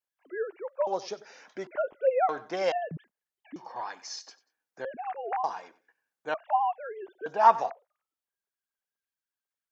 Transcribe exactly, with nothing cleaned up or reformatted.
spiritual fellowship because they are dead to Christ. They're not alive. Their father is the devil.